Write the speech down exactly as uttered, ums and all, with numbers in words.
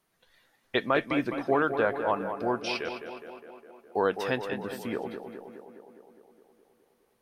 It might be the quarter-deck on board ship, or a tent in the field.